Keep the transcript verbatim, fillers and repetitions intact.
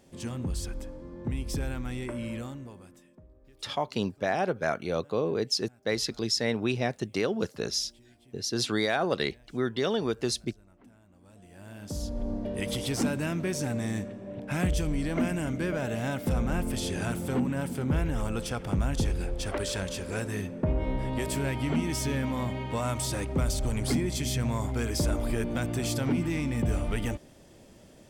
جان واسطه میگذرم یه ایران بابته. Talking bad about Yoko, it's it's basically saying we have to deal with this. This is reality. We're dealing with this because یکی که زدم بزنه هر جا میره منم ببره حرفم حرفشه حرف اون حرف منه حالا چپم هر چقدر چپش هر چقدره یه تو اگه میرسه ما با هم سگ بس کنیم زیر چشم ما برسم خدمتش تا میده این ادا بگم